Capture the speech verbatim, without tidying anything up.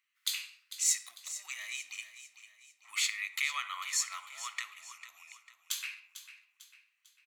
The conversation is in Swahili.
Sikukuu ya Idi husherekewa na Waislamu wote ulimwenguni.